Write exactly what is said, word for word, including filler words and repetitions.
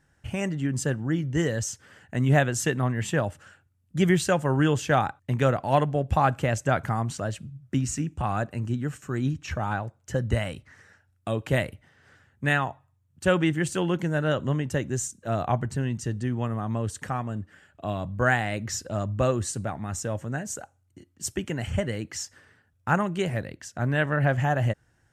handed you and said, read this, and you have it sitting on your shelf. Give yourself a real shot and go to audiblepodcast.com slash bcpod and get your free trial today. Okay. Now, Toby, if you're still looking that up, let me take this uh, opportunity to do one of my most common uh, brags, uh, boasts about myself, and that's, speaking of headaches, I don't get headaches. I never have had a headache.